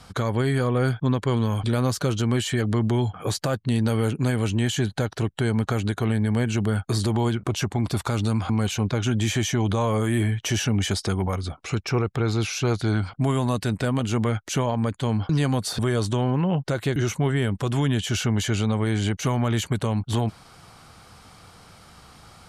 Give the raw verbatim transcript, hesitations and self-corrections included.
кавий, але, ну, напевно, для нас кожен меч, якби був останній, найважніший, так трактуємо кожен kolejny mecz, żeby zdobywać po trzy punkty w każdym meczu. Także dzisiaj się udało i cieszymy się z tego bardzo. Przedwczoraj prezes wszedł i mówił na ten temat, żeby przełamać tą niemoc wyjazdową. No, tak jak już mówiłem, podwójnie cieszymy się, że na wyjeździe przełamaliśmy tą złą